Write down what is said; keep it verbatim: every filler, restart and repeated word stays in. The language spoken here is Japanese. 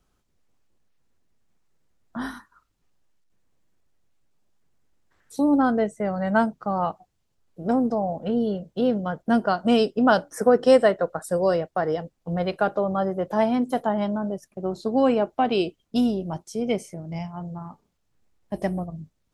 あ、そうなんですよね。なんか、どんどんいい、いい、ま、なんかね、今すごい経済とかすごいやっぱりアメリカと同じで大変っちゃ大変なんですけど、すごいやっぱりいい街ですよね、あんな建物も。